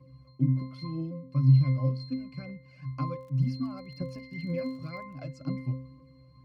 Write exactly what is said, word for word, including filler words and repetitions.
und gucke so, was ich herausfinden kann. Aber diesmal habe ich tatsächlich mehr Fragen als Antworten.